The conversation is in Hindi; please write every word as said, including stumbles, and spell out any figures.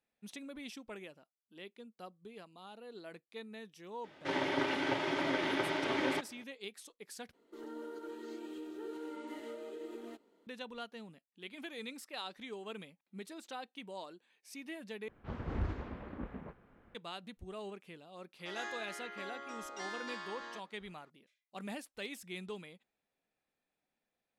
स्टिंग में भी इशू पड़ गया था, लेकिन तब भी हमारे लड़के ने जो से सीधे एक सौ इकसठ जडेजा बुलाते हैं उन्हें। लेकिन फिर इनिंग्स के आखिरी ओवर में मिचेल स्टार्क की बॉल सीधे जडेजा के बाद भी पूरा ओवर खेला, और खेला तो ऐसा खेला कि उस ओवर में दो चौके भी मार दिए और महज तेईस गेंदों में